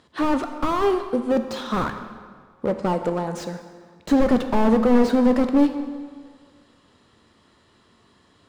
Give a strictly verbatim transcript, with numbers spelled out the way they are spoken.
"Have I the time," replied the Lancer, "to look at all the girls who look at me?"